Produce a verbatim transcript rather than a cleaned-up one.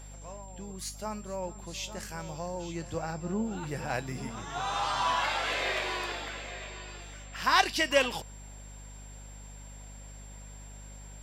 دوستان را کشته خمهای دو ابروی علی. هر که دل